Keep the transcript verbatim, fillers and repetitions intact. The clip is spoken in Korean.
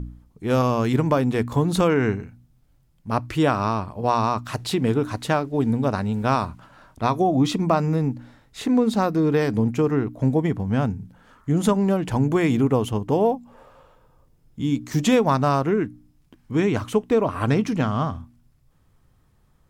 어, 이른바 이제 건설 마피아와 같이 맥을 같이 하고 있는 것 아닌가라고 의심받는 신문사들의 논조를 곰곰이 보면 윤석열 정부에 이르러서도 이 규제 완화를 왜 약속대로 안 해주냐.